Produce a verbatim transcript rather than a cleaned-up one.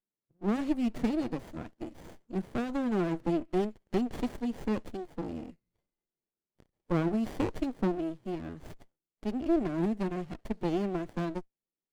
Why have you treated us like this? Your father and I have been an- anxiously searching for you. Why were you searching for me? He asked. Didn't you know that I had to be in my father's